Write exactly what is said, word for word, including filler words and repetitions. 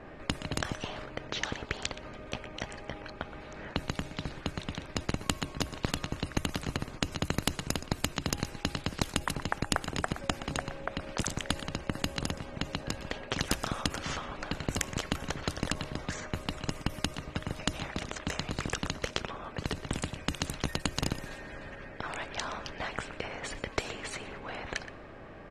I am Johnny B. Thank you for all the follows. Thank you for the follows. Your hair is very beautiful. Thank you, Mom. Alright, y'all. Next is Daisy with